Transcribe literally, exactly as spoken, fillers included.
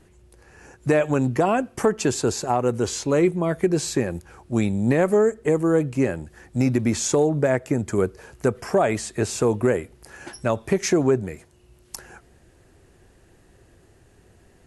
that when God purchased us out of the slave market of sin, we never, ever again need to be sold back into it. The price is so great. Now picture with me.